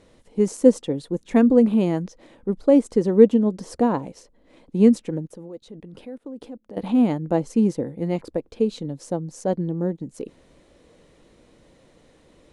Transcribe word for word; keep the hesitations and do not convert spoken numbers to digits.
His sisters, with trembling hands, replaced his original disguise, the instruments of which had been carefully kept at hand by Caesar in expectation of some sudden emergency.